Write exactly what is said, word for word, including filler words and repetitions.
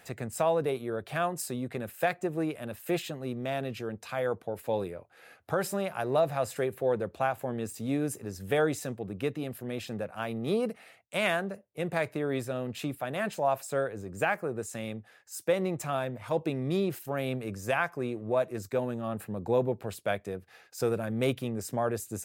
to consolidate your accounts so you can effectively and efficiently manage your entire portfolio. Personally, I love how straightforward their platform is to use. It is very simple to get the information that I need, and Impact Theory's own chief financial officer is exactly the same, spending time helping me frame exactly what is going on from a global perspective so that I'm making the smartest decisions